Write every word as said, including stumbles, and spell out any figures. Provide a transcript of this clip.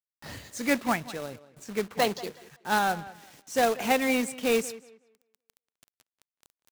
It's a good point, Julie. It's a good point. Thank you. Um, so Henry's case